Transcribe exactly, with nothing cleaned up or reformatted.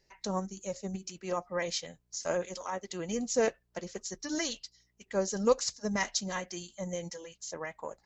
on the F M E D B operation. So it'll either do an insert, but if it's a delete, it goes and looks for the matching I D and then deletes the record.